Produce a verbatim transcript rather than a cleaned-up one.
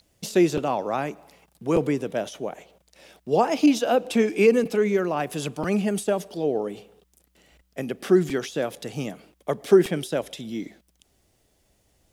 He sees it all, right? Will be the best way. What he's up to in and through your life is to bring himself glory and to prove yourself to him, or prove himself to you.